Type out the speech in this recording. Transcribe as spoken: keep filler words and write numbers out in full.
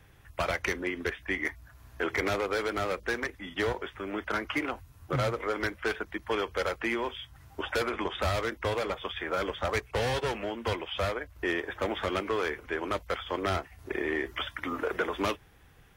para que me investigue. El que nada debe, nada teme, y yo estoy muy tranquilo, ¿verdad? Realmente ese tipo de operativos, ustedes lo saben, toda la sociedad lo sabe, todo mundo lo sabe. Eh, estamos hablando de, de una persona, eh, pues, de los más